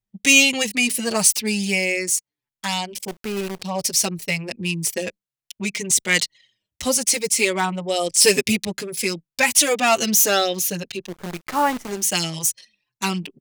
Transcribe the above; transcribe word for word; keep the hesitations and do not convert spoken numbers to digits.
being with me for the last three years and for being part of something that means that we can spread positivity around the world so that people can feel better about themselves, so that people can be kind to themselves. And